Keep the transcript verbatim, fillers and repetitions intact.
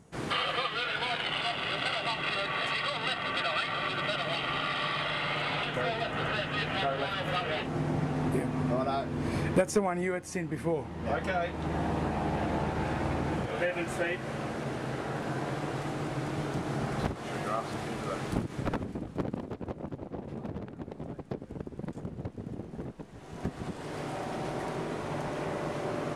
Yeah, that's the one you had seen before. Okay. eleven feet.